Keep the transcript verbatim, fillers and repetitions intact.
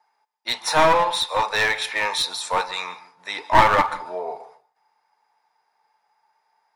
It tells of their experiences fighting the Iraq War.